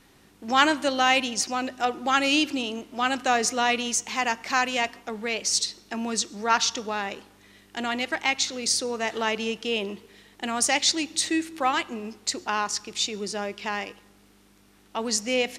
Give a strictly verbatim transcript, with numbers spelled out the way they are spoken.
One of the ladies, one, uh, one evening, one of those ladies had a cardiac arrest and was rushed away. And I never actually saw that lady again. And I was actually too frightened to ask if she was okay. I was there